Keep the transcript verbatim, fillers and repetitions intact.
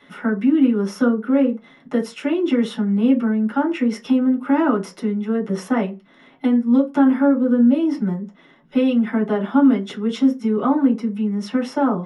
Her beauty was so great that strangers from neighboring countries came in crowds to enjoy the sight, and looked on her with amazement, paying her that homage which is due only to Venus herself.